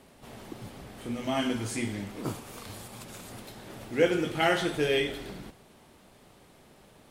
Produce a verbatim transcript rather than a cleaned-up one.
from the Maimon this evening. We read in the parasha today